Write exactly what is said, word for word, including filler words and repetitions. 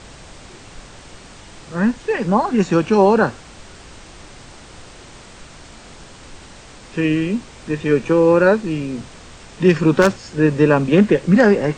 Sí, no, dieciocho horas. Sí, dieciocho horas y disfrutas de- del ambiente. Mira,